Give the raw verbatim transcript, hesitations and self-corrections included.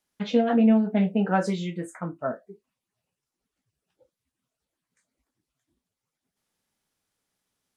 Actually, let me know if anything causes you discomfort.